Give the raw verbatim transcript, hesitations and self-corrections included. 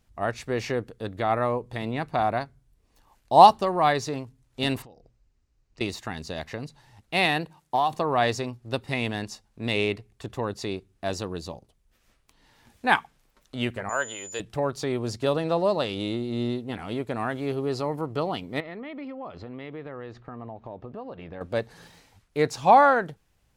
Archbishop Edgardo Peña Parra, authorizing in full these transactions and authorizing the payments made to Torzi as a result. Now, you can argue that Torzi was gilding the lily. You, you know, you can argue who is overbilling, and maybe he was, and maybe there is criminal culpability there, but it's hard